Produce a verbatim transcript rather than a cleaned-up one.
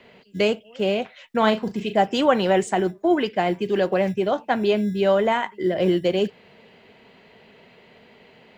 de que no hay justificativo a nivel salud pública. El título cuarenta y dos también viola el derecho